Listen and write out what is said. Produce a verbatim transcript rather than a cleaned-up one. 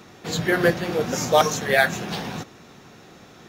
Experimenting with the flux reaction.